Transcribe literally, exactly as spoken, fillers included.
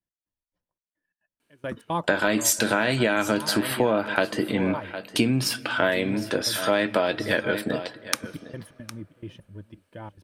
Bereits drei Jahre zuvor hatte im Gimsheim das Freibad eröffnet.